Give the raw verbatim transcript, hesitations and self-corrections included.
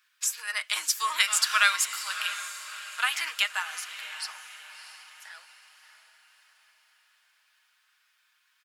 So then it influenced what I was clicking. But I didn't get that as a good result.